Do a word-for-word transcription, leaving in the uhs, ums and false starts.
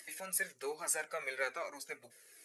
iPhone सिर्फ दो हज़ार का मिल रहा था और उसने